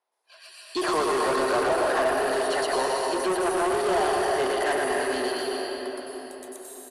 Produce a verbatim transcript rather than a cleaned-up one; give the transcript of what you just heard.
Hijo de Don Ramón Jaramillo Chacón y Dona María del Carmen.